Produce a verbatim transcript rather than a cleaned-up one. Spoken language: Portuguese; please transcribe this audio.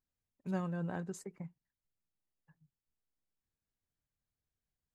Não, Leonardo, eu sei quem é.